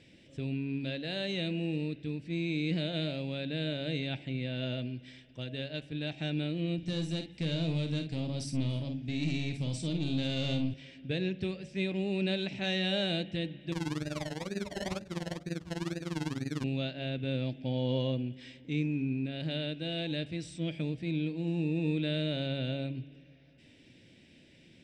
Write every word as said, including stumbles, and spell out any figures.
ثم لا يموت فيها ولا يحيا قد أفلح من تزكى وذكر اسم ربه فصلى بل تؤثرون الحياة الدنيا وأبقى إن هذا لفي الصحف الأولى